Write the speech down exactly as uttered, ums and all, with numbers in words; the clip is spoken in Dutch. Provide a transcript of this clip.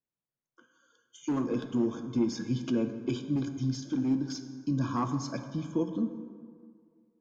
Zullen er door deze richtlijn echt meer dienstverleners in de havens actief worden?